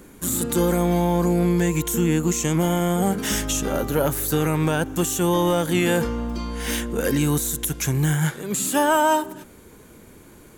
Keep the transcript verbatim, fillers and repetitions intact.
دارم آروم بگی توی گوش من، شاید رفتارم بد باشه با بقیه، ولی واسه تو که نه. امشب